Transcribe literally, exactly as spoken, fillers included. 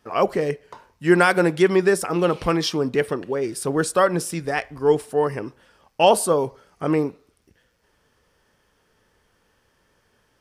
Okay, you're not going to give me this. I'm going to punish you in different ways. So we're starting to see that growth for him. Also, I mean,